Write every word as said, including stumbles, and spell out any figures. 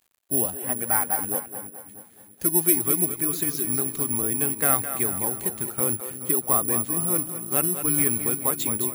của hai mươi ba đại lượng. Thưa quý vị, với mục tiêu xây dựng nông thôn mới nâng cao, kiểu mẫu thiết thực hơn, hiệu quả bền vững hơn, gắn với liền với quá trình đô